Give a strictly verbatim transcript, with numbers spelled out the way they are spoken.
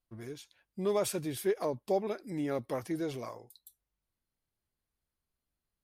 serbis no va satisfer al poble ni al partit eslau.